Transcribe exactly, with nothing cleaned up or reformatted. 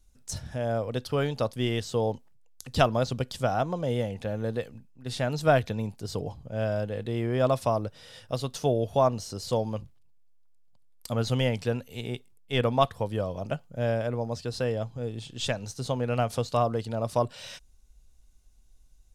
Och det tror jag ju inte att vi är så, Kalmar är så bekväma med egentligen. Eller det, det känns verkligen inte så. Det, det är ju i alla fall alltså två chanser som, ja, men som egentligen är, är de matchavgörande. Eller vad man ska säga. Känns det som i den här första halvleken i alla fall.